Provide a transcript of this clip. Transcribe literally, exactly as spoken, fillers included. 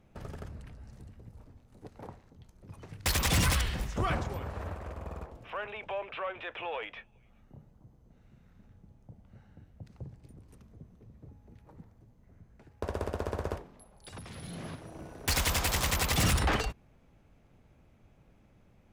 Scratch one! Friendly bomb drone deployed.